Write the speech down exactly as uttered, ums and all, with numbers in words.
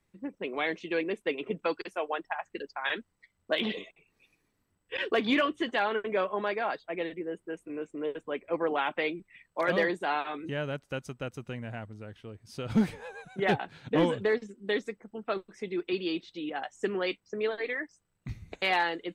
this thing? Why aren't you doing this thing? And can focus on one task at a time. Like, like you don't sit down and go, oh my gosh, I got to do this, this, and this, and this, like overlapping. Or oh, there's um. Yeah, that's that's a that's a thing that happens actually. So. Yeah, there's oh. there's there's a couple folks who do A D H D uh, simulate simulators, and it's